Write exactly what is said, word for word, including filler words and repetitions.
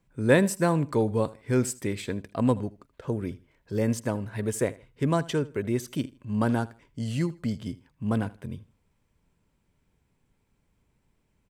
ꯂꯦꯟꯁꯗꯥꯎꯟ ꯀꯧꯕ hill station ꯑꯃꯕꯨꯛ ꯊꯧꯔꯨꯏ꯫ Lansdowne ꯍꯥꯏꯕꯁꯦ ꯍꯤꯃꯥꯆꯜ ꯄ꯭ꯔꯗꯦꯁꯀꯤ ꯃꯅꯥꯛ ꯌꯨ ꯄꯤꯒꯤ ꯃꯅꯥꯛꯇꯅꯤ꯫